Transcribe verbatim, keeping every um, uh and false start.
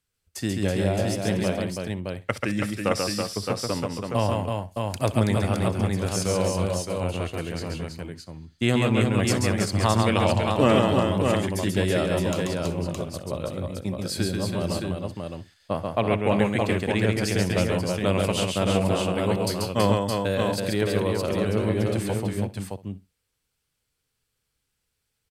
Tiga i Strindberg, Strindberg. Efter giftasprocessen. Ja, ja. Att man inte hade man inte hade liksom liksom. Genom uppmärksamheten som han ville ha. Och tiga i inte synas med dem. Albert Bonnier skickade brev till Strindberg när de först när de först hade gått. Skrev jag att jag har inte fått en